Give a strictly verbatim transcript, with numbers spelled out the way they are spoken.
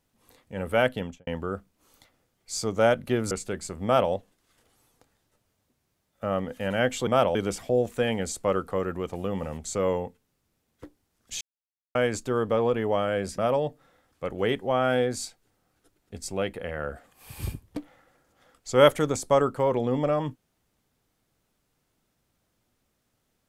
in a vacuum chamber. So that gives characteristics of metal. Um, and actually metal, this whole thing is sputter coated with aluminum. So wise, durability-wise, metal, but weight-wise, it's like air. So after the sputter coat aluminum,